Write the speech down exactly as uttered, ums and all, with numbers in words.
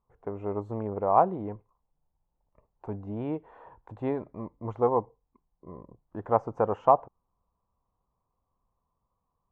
ти вже розумів реалії, тоді, тоді можливо, якраз оце розшатування